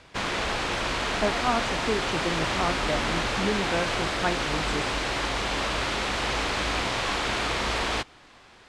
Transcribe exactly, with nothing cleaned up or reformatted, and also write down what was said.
Her cars are featured in the card game Universal Freight Races.